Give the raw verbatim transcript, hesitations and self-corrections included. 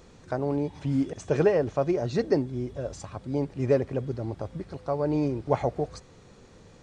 قانوني في استغلال فظيع جدا للصحفيين، لذلك لابد من تطبيق القوانين وحقوق